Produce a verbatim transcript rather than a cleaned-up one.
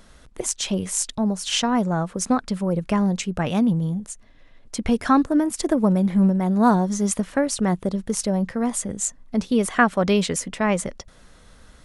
This chaste, almost shy love was not devoid of gallantry by any means. To pay compliments to the woman whom a man loves is the first method of bestowing caresses, and he is half audacious who tries it.